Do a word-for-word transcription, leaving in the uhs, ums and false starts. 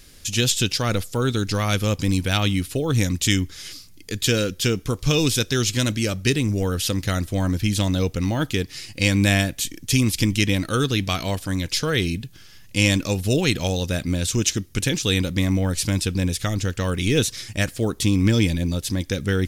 just to try to further drive up any value for him, to to to propose that there's going to be a bidding war of some kind for him if he's on the open market, and that teams can get in early by offering a trade and avoid all of that mess, which could potentially end up being more expensive than his contract already is at fourteen million dollars. And let's make that very